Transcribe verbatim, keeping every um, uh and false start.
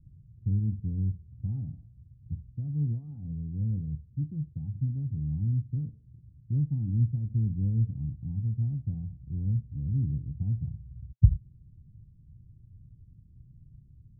Trader Joe's products. Discover why they wear those super fashionable Hawaiian shirts. You'll find Inside Trader Joe's on Apple Podcasts or wherever you get your podcasts.